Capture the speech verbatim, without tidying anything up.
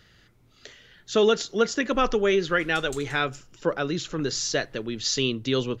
So let's let's think about the ways right now that we have, for at least from the set that we've seen, deals with